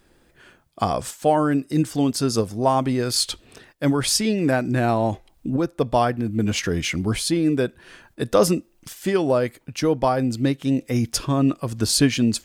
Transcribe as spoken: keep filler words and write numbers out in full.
uh, foreign influences of lobbyists. And we're seeing that now with the Biden administration. We're seeing that it doesn't feel like Joe Biden's making a ton of decisions